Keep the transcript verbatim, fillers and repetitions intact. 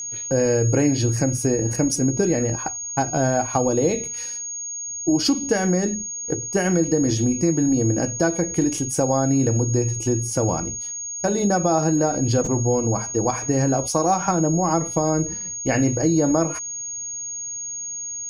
برينج الخمسة خمسة متر يعني حواليك. وشو بتعمل؟ بتعمل دمج مئتين بالمئة من اتاكك كل ثلاث ثواني لمدة ثلاث ثواني. خلينا بقى هلا نجربهم وحده وحده. هلا بصراحة انا مو عارفان يعني باي مرحلة